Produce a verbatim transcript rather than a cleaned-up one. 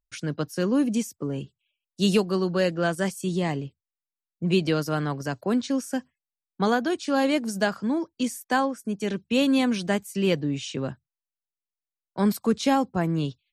поцелуй в дисплей. Ее голубые глаза сияли. Видеозвонок закончился. Молодой человек вздохнул и стал с нетерпением ждать следующего. Он скучал по ней,